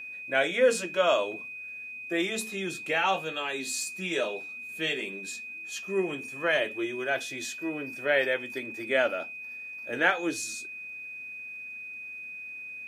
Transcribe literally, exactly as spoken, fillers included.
Now, years ago, they used to use galvanized steel fittings, screw and thread, where you would actually screw and thread everything together. And that was